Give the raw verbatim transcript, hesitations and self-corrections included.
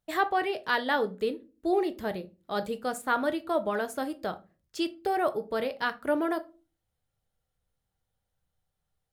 ଏହାପରେ ଆଲ୍ଲାଉଦ୍ଦିନ୍ ପୁଣି ଥରେ ଅଧିକ ସାମରିକ ବଳ ସହିତ ଚିତ୍ତୋର ଉପରେ ଆକ୍ରମଣ